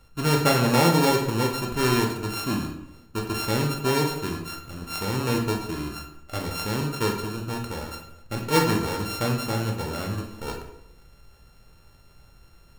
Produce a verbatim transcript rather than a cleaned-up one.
You may find them all the way from Lake Superior to the sea, with the same floral streets, and the same maple trees, and the same churches and hotels, and everywhere the sunshine of the land is full.